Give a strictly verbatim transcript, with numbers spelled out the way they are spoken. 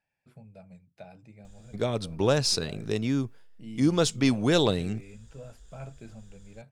God's blessing, then you you must be willing